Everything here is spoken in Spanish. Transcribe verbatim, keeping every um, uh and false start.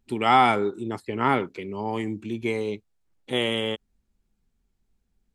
cultural y nacional que no implique eh,